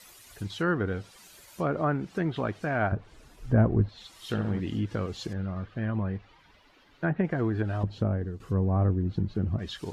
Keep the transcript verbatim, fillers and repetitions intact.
conservative. But on things like that, that was certainly the ethos in our family. I think I was an outsider for a lot of reasons in high school.